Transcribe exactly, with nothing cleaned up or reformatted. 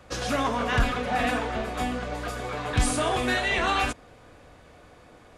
Drawn out hell. So many hearts.